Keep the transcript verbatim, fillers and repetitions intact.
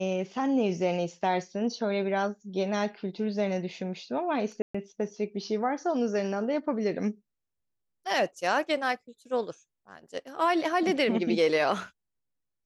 Ee, sen ne üzerine istersin? Şöyle biraz genel kültür üzerine düşünmüştüm ama istediğin spesifik bir şey varsa onun üzerinden de yapabilirim. Evet ya genel kültür olur bence. Hall- hallederim gibi geliyor.